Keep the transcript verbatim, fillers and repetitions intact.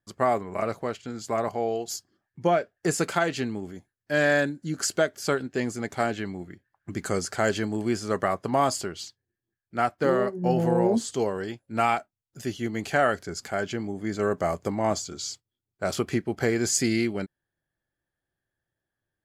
It's a problem. A lot of questions, a lot of holes. But it's a kaijin movie. And you expect certain things in a kaijin movie. Because kaijin movies are about the monsters. Not their mm-hmm. overall story. Not the human characters. Kaijin movies are about the monsters. That's what people pay to see when